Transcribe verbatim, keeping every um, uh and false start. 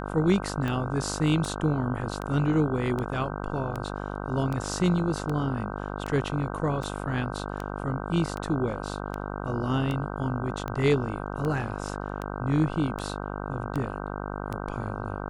For weeks now, this same storm has thundered away without pause along a sinuous line stretching across France from east to west, a line on which daily, alas, new heaps of dead are piled up.